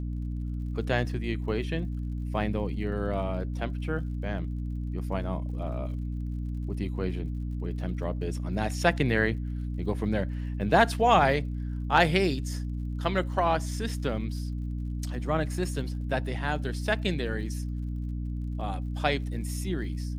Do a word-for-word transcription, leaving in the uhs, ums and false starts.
Put that into the equation, find out your uh, temperature, bam, you'll find out uh, with the equation what your temp drop is. On that secondary, you go from there. And that's why I hate coming across systems, hydronic systems, that they have their secondaries uh, piped in series.